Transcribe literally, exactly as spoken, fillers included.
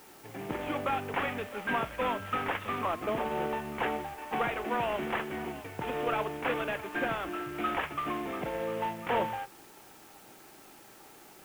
What you about to witness is my thoughts. Just my thoughts. Right or wrong. Just what I was feeling at the time.